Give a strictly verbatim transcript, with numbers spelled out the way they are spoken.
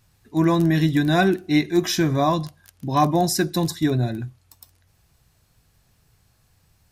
Hollande méridionale et Hoogse Waard, Brabant septentrional.